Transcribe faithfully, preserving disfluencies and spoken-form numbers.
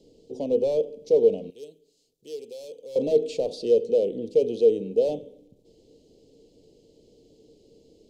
Bu konuda çok önemli. Bir de örnek şahsiyetler ülke düzeyinde